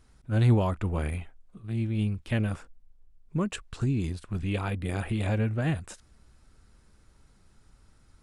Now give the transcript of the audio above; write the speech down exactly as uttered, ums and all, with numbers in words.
Then he walked away, leaving Kenneth much pleased with the idea he had advanced.